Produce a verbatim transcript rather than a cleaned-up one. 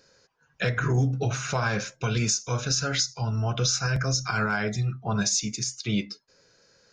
A group of five police officers on motorcycles are riding on a city street.